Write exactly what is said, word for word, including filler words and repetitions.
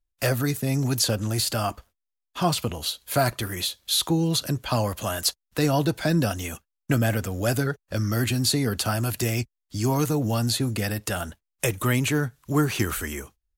everything would suddenly stop. Hospitals, factories, schools, and power plants, they all depend on you. No matter the weather, emergency, or time of day, you're the ones who get it done. At Grainger, we're here for you